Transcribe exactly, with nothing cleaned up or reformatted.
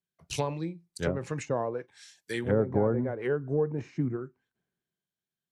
Plumlee yeah. coming from Charlotte. They, Eric got, Gordon. they got Eric Gordon, a shooter.